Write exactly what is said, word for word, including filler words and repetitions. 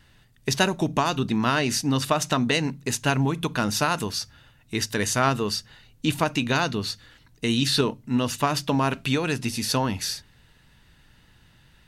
Estar ocupado demais nos faz também estar muito cansados, estressados e fatigados, e isso nos faz tomar piores decisões.